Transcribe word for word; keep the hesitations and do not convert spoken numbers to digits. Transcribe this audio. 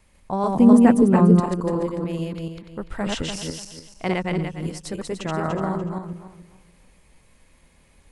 All things that belonged to the golden maid were precious, and Epimetheus took the jar alone.